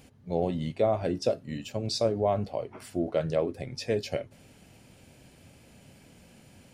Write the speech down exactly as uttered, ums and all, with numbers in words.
我依家喺鰂魚涌西灣台，附近有停車場